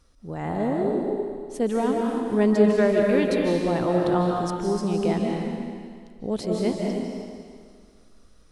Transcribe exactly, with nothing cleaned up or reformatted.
"Well?" said Ram, rendered very irritable by old Arthur's pausing again. "What is it?"